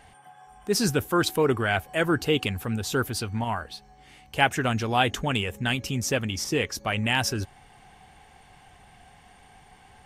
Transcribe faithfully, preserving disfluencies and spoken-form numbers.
This is the first photograph ever taken from the surface of Mars, captured on July twentieth, nineteen seventy-six by NASA's